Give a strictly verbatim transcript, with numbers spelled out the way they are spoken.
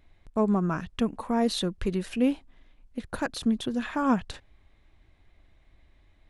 Oh, Mamma, don't cry so pitifully. It cuts me to the heart.